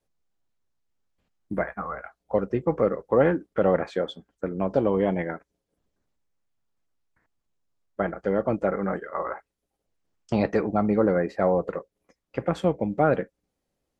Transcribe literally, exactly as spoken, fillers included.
Bueno, bueno, cortico, pero cruel, pero gracioso. Te- No te lo voy a negar. Bueno, te voy a contar uno yo ahora. En este, un amigo le va a decir a otro, ¿qué pasó, compadre?